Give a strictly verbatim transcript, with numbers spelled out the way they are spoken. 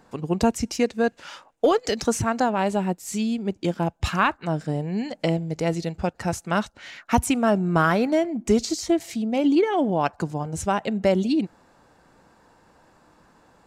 und runter zitiert wird. Und interessanterweise hat sie mit ihrer Partnerin, äh, mit der sie den Podcast macht, hat sie mal meinen Digital Female Leader Award gewonnen. Das war in Berlin.